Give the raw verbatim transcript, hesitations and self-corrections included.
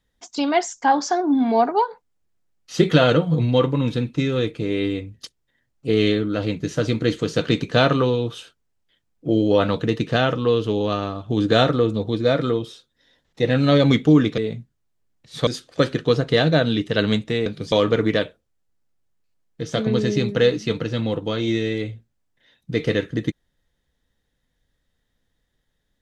¿Streamers causan morbo? Sí, claro, un morbo en un sentido de que eh, la gente está siempre dispuesta a criticarlos o a no criticarlos o a juzgarlos, no juzgarlos. Tienen una vida muy pública. eh, Entonces, cualquier cosa que hagan, literalmente, entonces va a volver viral. Está como ese siempre, Mm, siempre ese morbo ahí de, de querer criticar.